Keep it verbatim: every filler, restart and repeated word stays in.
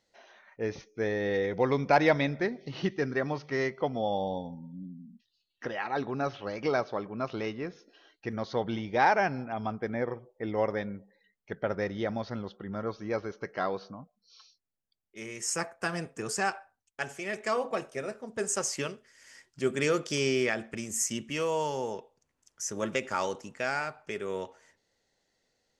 este, voluntariamente y tendríamos que como crear algunas reglas o algunas leyes que nos obligaran a mantener el orden que perderíamos en los primeros días de este caos, ¿no? Exactamente, o sea, al fin y al cabo cualquier descompensación, yo creo que al principio se vuelve caótica, pero